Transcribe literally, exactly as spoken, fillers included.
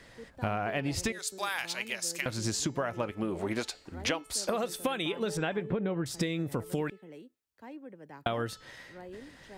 Uh, and he Stinger Splash, I guess, counts as his super athletic move, where he just jumps. Oh, that's funny. Listen, I've been putting over Sting for forty hours.